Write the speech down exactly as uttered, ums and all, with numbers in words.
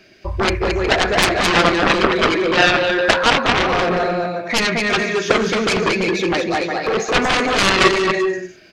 with kind of just shows you things that you might like. If someone is